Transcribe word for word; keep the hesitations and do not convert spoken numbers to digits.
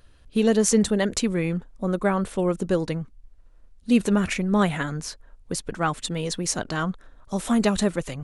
He led us into an empty room on the ground floor of the building. "Leave the matter in my hands," whispered Ralph to me as we sat down. "I'll find out everything."